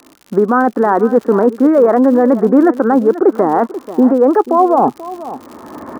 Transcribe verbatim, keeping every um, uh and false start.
விமானத்துல அதிக சுமை, கீழே இறங்குங்கன்னு திடீர்னு சொன்னா எப்படி சார்? இங்க எங்க போவோம்?